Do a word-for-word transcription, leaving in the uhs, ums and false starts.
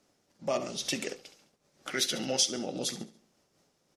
balance ticket, Christian, Muslim, or Muslim.